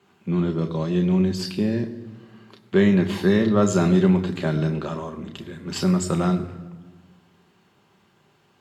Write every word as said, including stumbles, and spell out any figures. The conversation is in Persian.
نون وقایه نون است که بین فعل و ضمیر متکلم قرار میگیره. مثل مثلا